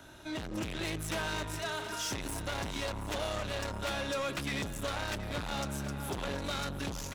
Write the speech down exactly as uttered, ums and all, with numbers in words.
Ветры летят, чистое поле, далекий закат, вольно дышу.